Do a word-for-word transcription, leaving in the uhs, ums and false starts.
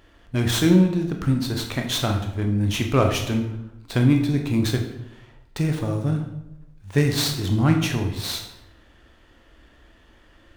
No sooner did the princess catch sight of him than she blushed and, turning to the king, said, "Dear father, this is my choice."